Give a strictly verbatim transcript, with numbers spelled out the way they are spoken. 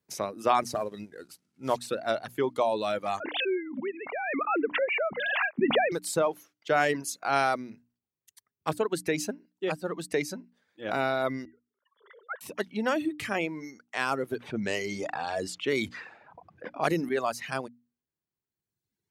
So Zahn Sullivan knocks a, a field goal over. To win the game under pressure. The game itself, James, um, I thought it was decent. Yeah. I thought it was decent. Yeah. Um, you know who came out of it for me as, gee, I didn't realise how